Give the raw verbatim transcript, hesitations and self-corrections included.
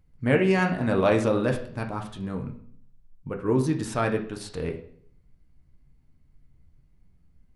Marianne and Eliza left that afternoon, but Rosie decided to stay.